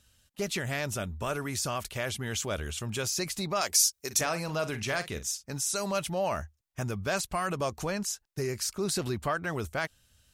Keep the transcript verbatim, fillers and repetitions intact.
Get your hands on buttery soft cashmere sweaters from just sixty bucks, Italian leather jackets, and so much more. And the best part about Quince, they exclusively partner with Fact.